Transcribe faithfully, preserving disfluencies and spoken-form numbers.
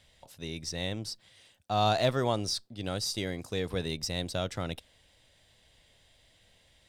for the exams. Uh, everyone's, you know, steering clear of where the exams are, trying to